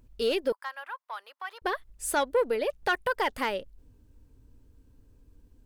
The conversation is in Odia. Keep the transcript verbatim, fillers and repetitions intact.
ଏ ଦୋକାନର ପନିପରିବା ସବୁବେଳେ ତଟକା ଥାଏ ।